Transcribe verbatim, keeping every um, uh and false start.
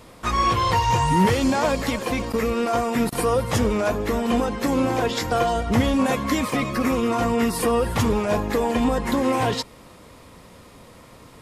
मीना की फिक्र नाम सोचू न तुम तू नाश्ता मीना की फिक्र नाम सोचू न तुम तू नाश्ता